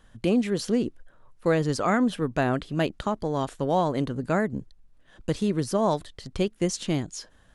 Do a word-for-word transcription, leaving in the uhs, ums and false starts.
Dangerous leap, for as his arms were bound he might topple off the wall into the garden. But he resolved to take this chance.